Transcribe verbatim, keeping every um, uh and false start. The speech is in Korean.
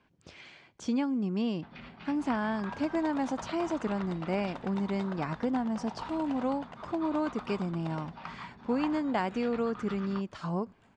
진영님이 항상 퇴근하면서 차에서 들었는데 오늘은 야근하면서 처음으로 콩으로 듣게 되네요. 보이는 라디오로 들으니 더욱